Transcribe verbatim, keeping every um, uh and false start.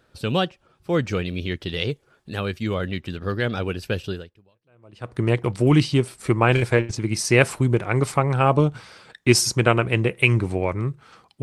so much for joining me here today. Now, if you are new to the program, I would especially like to welcome. Weil ich habe gemerkt, obwohl ich hier für meine Verhältnisse wirklich sehr früh mit angefangen habe, ist es mir dann am Ende eng geworden.